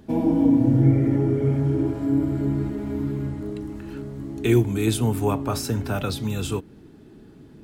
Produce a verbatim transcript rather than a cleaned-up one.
Eu mesmo vou apacentar as minhas ovelhas.